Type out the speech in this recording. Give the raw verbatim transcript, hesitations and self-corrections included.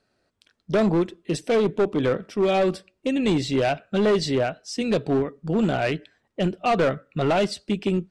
Dangdut is very popular throughout Indonesia, Malaysia, Singapore, Brunei and other Malay-speaking